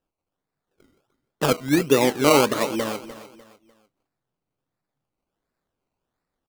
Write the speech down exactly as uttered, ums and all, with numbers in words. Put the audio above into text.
Stuff you don't know about love.